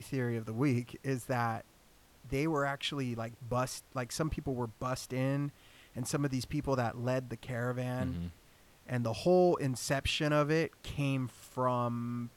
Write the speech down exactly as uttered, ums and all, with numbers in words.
theory of the week is that they were actually like bust, like some people were bussed in, and some of these people that led the caravan mm-hmm. and the whole inception of it came from